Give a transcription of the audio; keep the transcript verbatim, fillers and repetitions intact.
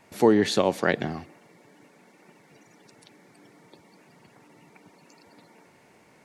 for yourself right now.